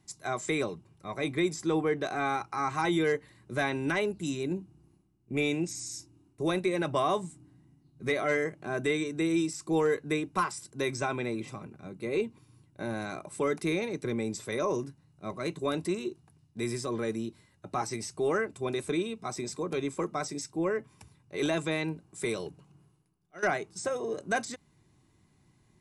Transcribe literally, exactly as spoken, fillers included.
uh, failed. Okay, grades lower, uh, uh, higher than nineteen means twenty and above. They are uh, they they score they passed the examination. Okay, uh, fourteen it remains failed. Okay, twenty this is already a passing score. twenty-three passing score. twenty-four passing score. eleven failed. All right, so that's just